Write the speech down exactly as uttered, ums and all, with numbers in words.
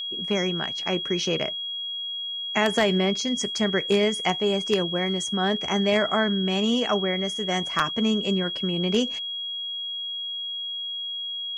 very much. I appreciate it. As I mentioned, September is F A S D Awareness Month, and there are many awareness events happening in your community.